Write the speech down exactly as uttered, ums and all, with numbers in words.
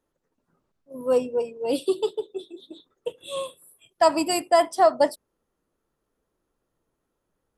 वही वही वही। तभी तो इतना अच्छा बच।